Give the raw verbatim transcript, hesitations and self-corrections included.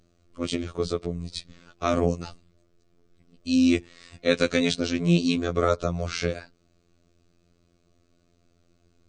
Очень легко запомнить Аарона. И это, конечно же, не имя брата Моше.